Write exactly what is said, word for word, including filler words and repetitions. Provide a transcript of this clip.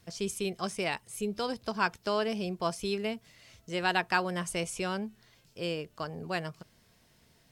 Allí sin, o sea, sin todos estos actores es imposible llevar a cabo una sesión eh, con, bueno,